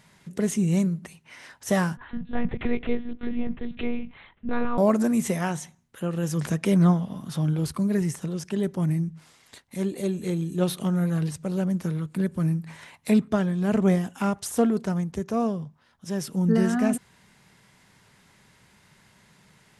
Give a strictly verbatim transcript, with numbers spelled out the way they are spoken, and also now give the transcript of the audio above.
el presidente. O sea, la gente cree que es el presidente el que da la orden y se hace, pero resulta que no, son los congresistas los que le ponen, el, el- el- los honorables parlamentarios los que le ponen el palo en la rueda a absolutamente todo. O sea, es un Claro. desgaste.